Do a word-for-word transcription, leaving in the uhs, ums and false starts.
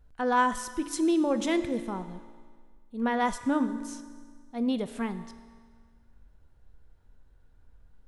Alas, speak to me more gently, Father. In my last moments, I need a friend.